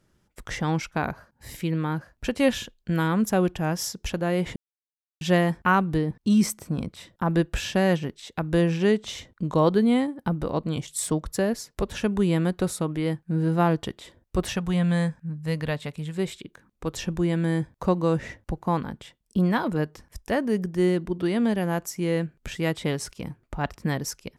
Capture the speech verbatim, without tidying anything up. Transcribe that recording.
w książkach, w filmach. Przecież nam cały czas sprzedaje się, że aby istnieć, aby przeżyć, aby żyć godnie, aby odnieść sukces, potrzebujemy to sobie wywalczyć. Potrzebujemy wygrać jakiś wyścig. Potrzebujemy kogoś pokonać. I nawet wtedy, gdy budujemy relacje przyjacielskie, partnerskie,